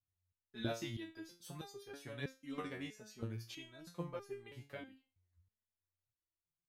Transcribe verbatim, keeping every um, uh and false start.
Las siguientes son asociaciones y organizaciones chinas con base en Mexicali.